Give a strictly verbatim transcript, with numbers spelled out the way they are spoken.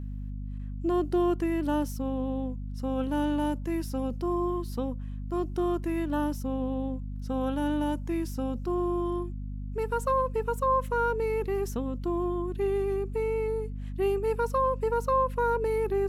Do do de la so, so la la ti so do so, do do de la so, so la la ti so do. Mi fa so, mi fa so fa mi re so do re mi, re mi fa so, mi fa so fa mi re